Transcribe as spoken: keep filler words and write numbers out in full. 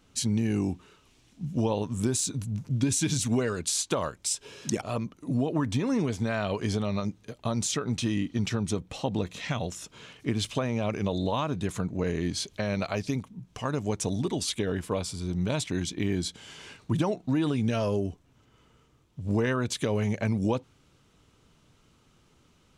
knew, well, this this is where it starts. Yeah. Um, what we're dealing with now is an un- uncertainty in terms of public health. It is playing out in a lot of different ways. And I think part of what's a little scary for us as investors is we don't really know where it's going and what